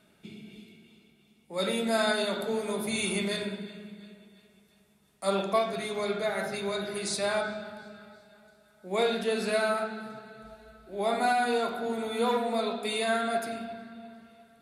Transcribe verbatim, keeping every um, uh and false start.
ولما يكون فيه من القبر والبعث والحساب والجزاء وما يكون يوم القيامة